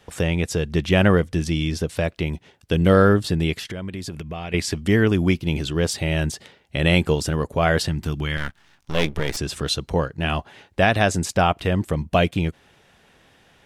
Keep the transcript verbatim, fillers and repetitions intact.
thing. It's a degenerative disease affecting the nerves and the extremities of the body, severely weakening his wrists, hands, and ankles, and it requires him to wear leg braces for support. Now, that hasn't stopped him from biking